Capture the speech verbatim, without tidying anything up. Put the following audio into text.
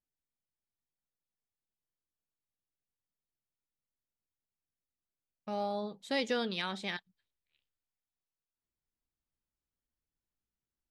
哦，所以就你要先安